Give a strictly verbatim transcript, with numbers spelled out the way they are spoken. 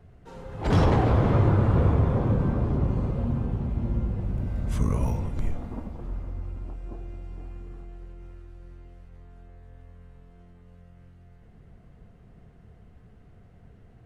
For all of you.